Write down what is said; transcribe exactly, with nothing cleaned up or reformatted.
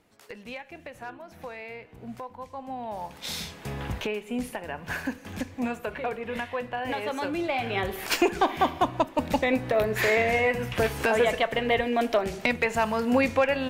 El día que empezamos fue un poco como... ¿Qué es Instagram? Nos toca abrir una cuenta de no, eso. No somos millennials. Entonces, pues Entonces, había que aprender un montón. Empezamos muy por el